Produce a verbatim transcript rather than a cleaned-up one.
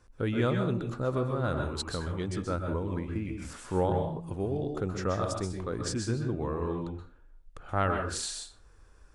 A young and clever man was coming into that lonely heath from, of all contrasting places in the world, Paris.